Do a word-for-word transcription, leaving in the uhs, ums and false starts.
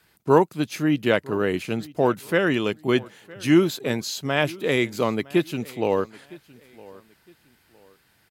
broke the tree decorations, poured fairy liquid, juice, and smashed eggs on the kitchen floor.